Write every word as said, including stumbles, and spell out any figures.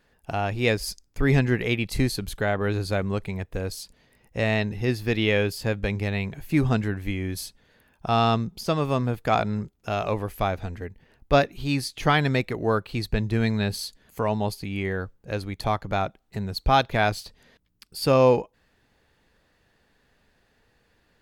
Uh, he has three hundred eighty-two subscribers as I'm looking at this, and his videos have been getting a few hundred views. Um, some of them have gotten uh, over five hundred, but he's trying to make it work. He's been doing this for almost a year, as we talk about in this podcast. So